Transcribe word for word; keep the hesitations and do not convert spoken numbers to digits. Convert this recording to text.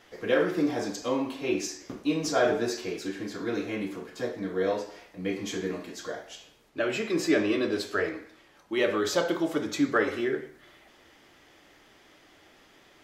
But everything has its own case inside of this case, which makes it really handy for protecting the rails and making sure they don't get scratched. Now, as you can see on the end of this frame, we have a receptacle for the tube right here.